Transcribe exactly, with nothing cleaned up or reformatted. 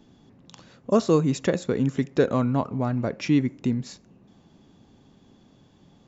Also his strikes were inflicted on not one but three victims